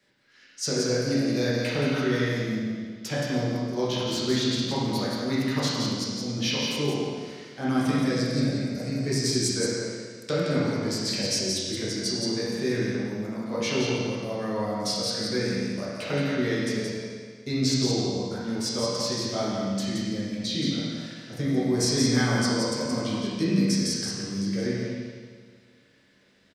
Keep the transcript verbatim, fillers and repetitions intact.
So that, you know, they're co-creating technological solutions to problems like with customers on the shop floor. And I think there's, you know, I think businesses that don't know what the business case is because it's all ethereal and we're not quite sure what R O I on stuff's going to be, like co-create it in store and you'll start to see value to the end consumer. I think what we're seeing now is a lot of technology that didn't exist a couple of years ago